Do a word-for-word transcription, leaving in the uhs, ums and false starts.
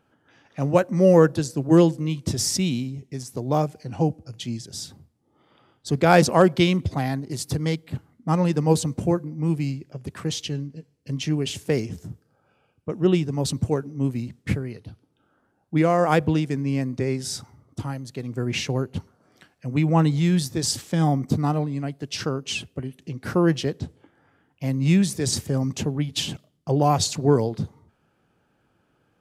And what more does the world need to see is the love and hope of Jesus. So guys, our game plan is to make not only the most important movie of the Christian and Jewish faith, but really the most important movie, period. We are, I believe, in the end days, time's getting very short, and we want to use this film to not only unite the church, but encourage it, and use this film to reach a lost world.